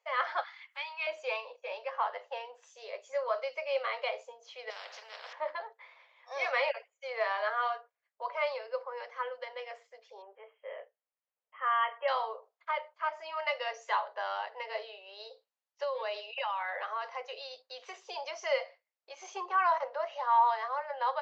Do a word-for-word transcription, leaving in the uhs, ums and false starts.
对啊，那应该选选一个好的天气。其实我对这个也蛮感兴趣的，真的，因为蛮有趣的。然后我看有一个朋友他录的那个视频，就是他钓他他是用那个小的那个鱼作为鱼饵，然后他就一一次性就是一次性钓了很多条，然后老板